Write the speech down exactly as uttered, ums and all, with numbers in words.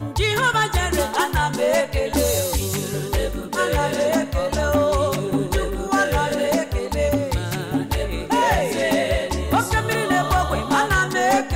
Jehovah Jireh, ana mekele, ana mekele, ana mekele. Hey, osemiri le bokwe, ana mekele.